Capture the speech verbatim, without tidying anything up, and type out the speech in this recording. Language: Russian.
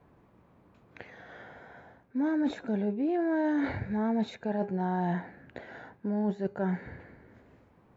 Мамочка любимая, мамочка родная. Музыка.